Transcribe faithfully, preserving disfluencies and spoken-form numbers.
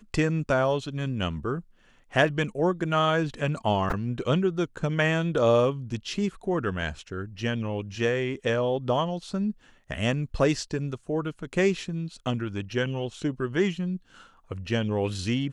ten thousand in number, had been organized and armed under the command of the chief quartermaster, General J L Donaldson, and placed in the fortifications under the general supervision of General Z